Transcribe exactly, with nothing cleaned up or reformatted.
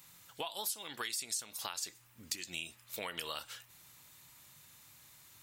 while also embracing some classic Disney formula